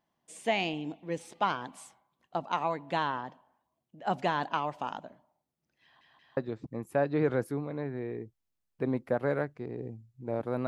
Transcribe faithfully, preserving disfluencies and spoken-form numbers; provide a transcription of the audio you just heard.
same response of our God, of God our Father. Ensayos y resúmenes de, de mi carrera que la verdad